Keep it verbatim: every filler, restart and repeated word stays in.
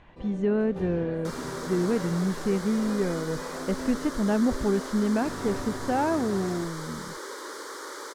épisode euh, de, ouais, de mini-série. Euh, est-ce que c'est ton amour pour le cinéma qui a fait ça ou...